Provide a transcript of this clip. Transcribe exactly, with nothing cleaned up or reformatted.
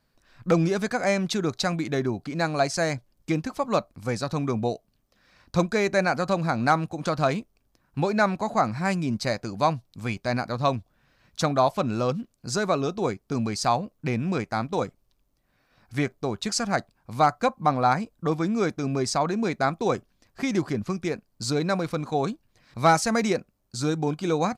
Đồng nghĩa với các em chưa được trang bị đầy đủ kỹ năng lái xe, kiến thức pháp luật về giao thông đường bộ. Thống kê tai nạn giao thông hàng năm cũng cho thấy, mỗi năm có khoảng hai nghìn trẻ tử vong vì tai nạn giao thông, trong đó phần lớn rơi vào lứa tuổi từ mười sáu đến mười tám tuổi. Việc tổ chức sát hạch và cấp bằng lái đối với người từ mười sáu đến mười tám tuổi khi điều khiển phương tiện dưới năm mươi phân khối và xe máy điện dưới bốn ki lô oát